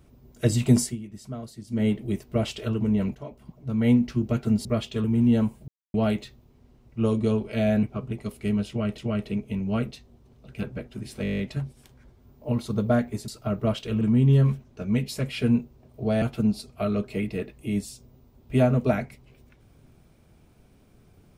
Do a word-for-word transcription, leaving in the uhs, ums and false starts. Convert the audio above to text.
As you can see, this mouse is made with brushed aluminum top. The main two buttons brushed aluminum, white logo and Republic of Gamers Right writing in white. I'll get back to this later. Also the back is are brushed aluminum. The midsection where buttons are located is piano black.